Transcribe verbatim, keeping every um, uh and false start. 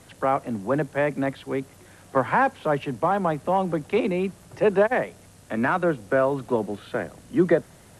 Sprout in Winnipeg next week. Perhaps I should buy my thong bikini today. And now there's Bell's Global Sale. You get